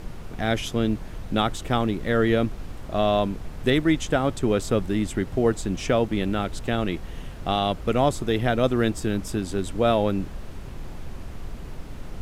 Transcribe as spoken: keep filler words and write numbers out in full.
Ashland, Knox County area. Um, they reached out to us of these reports in Shelby and Knox County, uh, but also they had other incidences as well. And